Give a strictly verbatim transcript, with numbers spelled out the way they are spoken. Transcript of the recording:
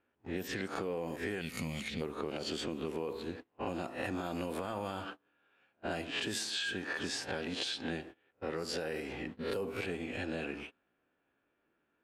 nie tylko wielką aktorką na stosunku do wody. Ona emanowała najczystszy, krystaliczny rodzaj dobrej energii.